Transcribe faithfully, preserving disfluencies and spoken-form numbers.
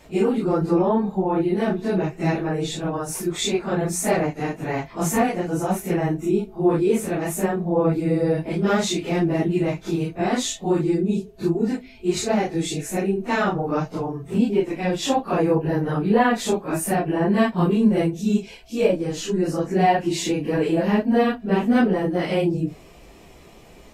Én úgy gondolom, hogy nem tömegtermelésre van szükség, hanem szeretetre. A szeretet az azt jelenti, hogy észreveszem, hogy egy másik ember mire képes, hogy mit tud, és lehetőség szerint támogatom. Higgyétek el, hogy sokkal jobb lenne a világ, sokkal szebb lenne, ha mindenki kiegyensúlyozott lelkiséggel élhetne, mert nem lenne ennyi